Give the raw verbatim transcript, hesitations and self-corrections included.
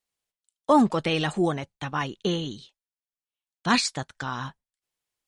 Onko teillä huonetta vai ei? Vastatkaa,